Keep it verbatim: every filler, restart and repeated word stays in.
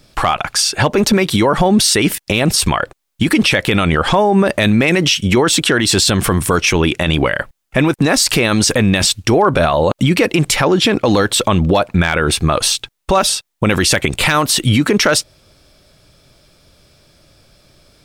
Products, helping to make your home safe and smart. You can check in on your home and manage your security system from virtually anywhere. And with Nest Cams and Nest Doorbell, you get intelligent alerts on what matters most. Plus, when every second counts, you can trust